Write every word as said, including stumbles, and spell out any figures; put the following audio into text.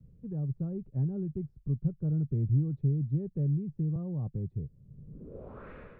વ્યાવસાયિક એનાલિટિક્સ પૃથક્કરણ પેઢીઓ છે જે તેમની સેવાઓ આપે છે.